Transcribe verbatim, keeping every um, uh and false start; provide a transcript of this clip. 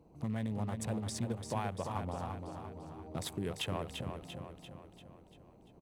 From anyone I tell him, see the fire behind my eyes. That's free of charge.